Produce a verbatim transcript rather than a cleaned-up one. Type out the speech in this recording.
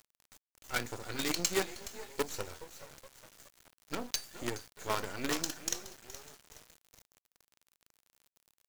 Einfach anlegen hier. Upsala. Ne? Hier gerade anlegen.